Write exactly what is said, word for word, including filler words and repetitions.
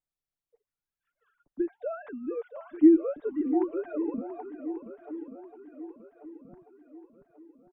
Bis dahin läuft auch viel weiter die Mode herum.